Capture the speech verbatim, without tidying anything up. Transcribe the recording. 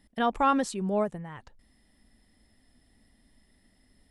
And I'll promise you more than that.